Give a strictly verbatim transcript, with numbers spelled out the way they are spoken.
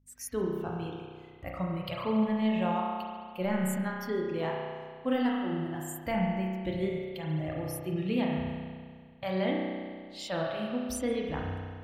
storfamilj där kommunikationen är rak, gränserna tydliga och relationerna ständigt berikande och stimulerande. Eller kör det ihop sig ibland?